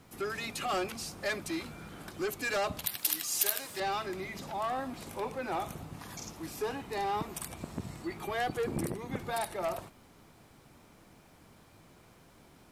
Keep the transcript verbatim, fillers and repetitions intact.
thirty tons empty, lift it up, we set it down, and these arms open up, we set it down, we clamp it, we move it back up.